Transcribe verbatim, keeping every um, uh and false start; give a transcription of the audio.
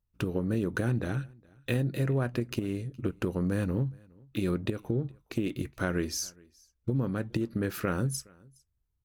tuko me Uganda en irwatte ki lutuko meno i odiko ki i Paris, boma madit me France